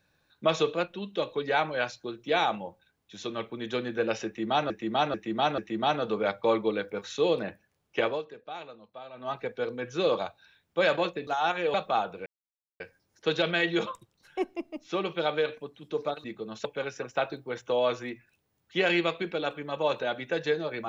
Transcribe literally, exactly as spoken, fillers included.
ma soprattutto accogliamo e ascoltiamo. Ci sono alcuni giorni della settimana, settimana, settimana, settimana dove accolgo le persone che a volte parlano, parlano anche per mezz'ora, poi a volte parlare o padre, sto già meglio solo per aver potuto parlare, dico, non so, per essere stato in quest'oasi. Chi arriva qui per la prima volta e abita a Genova rimane